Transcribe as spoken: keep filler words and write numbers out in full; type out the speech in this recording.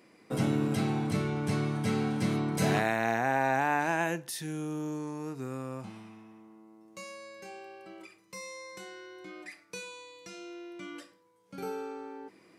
Bad to the